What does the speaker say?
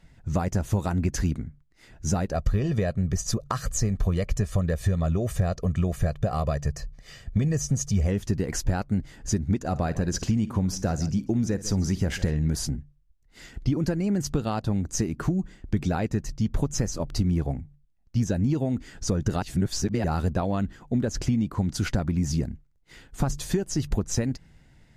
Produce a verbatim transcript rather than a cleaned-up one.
weiter vorangetrieben. Seit April werden bis zu achtzehn Projekte von der Firma Lofert und Lofert bearbeitet. Mindestens die Hälfte der Experten sind Mitarbeiter des Klinikums, da sie die Umsetzung sicherstellen müssen. Die Unternehmensberatung C E Q begleitet die Prozessoptimierung. Die Sanierung soll drei bis fünf Jahre dauern, um das Klinikum zu stabilisieren. Fast vierzig Prozent